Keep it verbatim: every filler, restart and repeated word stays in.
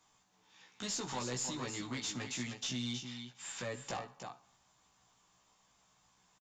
Please look for Lassie when you reach Macritchie Viaduct.